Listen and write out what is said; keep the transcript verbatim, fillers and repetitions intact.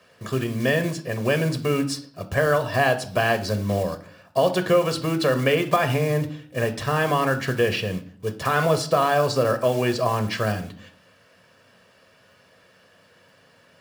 including men's and women's boots, apparel, hats, bags, and more. All Tecovas boots are made by hand in a time-honored tradition with timeless styles that are always on trend.